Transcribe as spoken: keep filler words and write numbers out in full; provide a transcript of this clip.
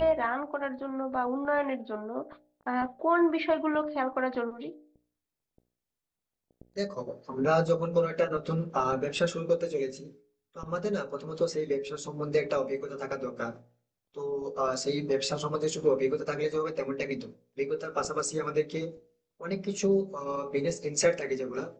Run করার জন্য বা উন্নয়নের জন্য আহ কোন বিষয়গুলো খেয়াল করা জরুরি? দেখো, আমরা যখন কোনো একটা নতুন আহ, ব্যবসা শুরু করতে চলেছি, তো আমাদের না প্রথমত সেই ব্যবসা সম্বন্ধে একটা অভিজ্ঞতা থাকা দরকার। তো আহ, সেই ব্যবসা সম্বন্ধে শুধু অভিজ্ঞতা থাকলে যে হবে তেমনটা কিন্তু নয়। অভিজ্ঞতার পাশাপাশি আমাদেরকে অনেক কিছু বিজনেস ইনসাইট থাকে যেগুলো